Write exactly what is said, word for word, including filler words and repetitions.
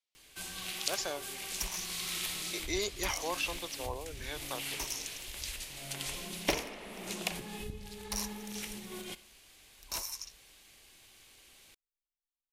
مثلا ايه ايه حوار شنطة رمضان اللي هي بتاعت